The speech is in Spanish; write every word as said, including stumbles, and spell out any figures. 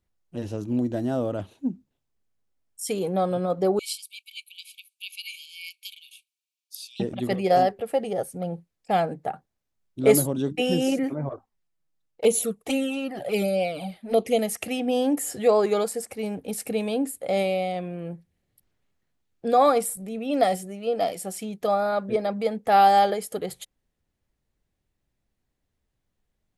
Esa es muy dañadora. Sí, no, no, no. The Wish es mi película pre- preferida de terror. Mi Eh, yo creo preferida que de preferidas. Me encanta. la Es mejor, yo creo que es la sutil, mejor. es sutil, eh, no tiene screamings. Yo odio los scream, screamings. em, no, es divina, es divina. Es así, toda Eh, bien ambientada. La historia es